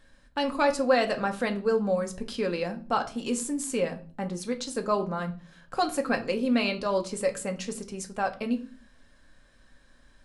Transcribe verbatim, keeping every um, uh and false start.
I am quite aware that my friend Wilmore is peculiar, but he is sincere, and as rich as a gold mine. Consequently, he may indulge his eccentricities without any